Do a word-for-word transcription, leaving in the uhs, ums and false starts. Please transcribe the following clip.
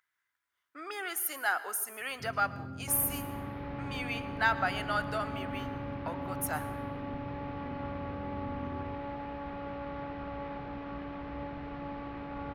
Mmiri si na osimiri Njaba bụ isi mmiri na-abanye n'ọdọ mmiri Ọgụta.